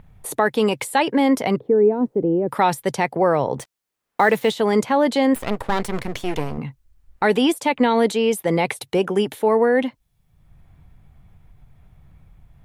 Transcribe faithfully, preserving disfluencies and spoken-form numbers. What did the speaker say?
sparking excitement and curiosity across the tech world. Artificial intelligence and quantum computing. Are these technologies the next big leap forward?